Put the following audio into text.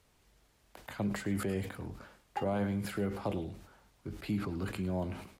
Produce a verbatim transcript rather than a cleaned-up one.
Country vehicle driving through a puddle with people looking on.